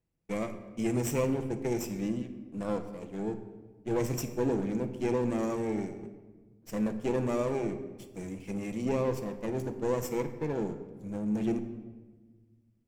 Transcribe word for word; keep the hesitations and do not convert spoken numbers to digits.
¿ya? Y en ese año fue que decidí, no, o sea, yo, yo voy a ser psicólogo, yo no quiero nada de, o sea, no quiero nada de, de ingeniería, o sea, tal vez lo puedo hacer, pero no, no, yo